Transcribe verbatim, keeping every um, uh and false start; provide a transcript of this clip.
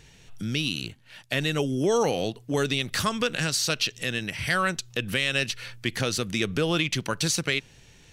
me. And in a world where the incumbent has such an inherent advantage because of the ability to participate